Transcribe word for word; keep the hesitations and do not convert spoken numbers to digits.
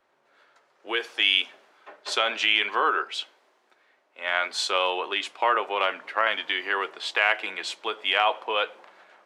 with the SunG inverters. And so at least part of what I'm trying to do here with the stacking is split the output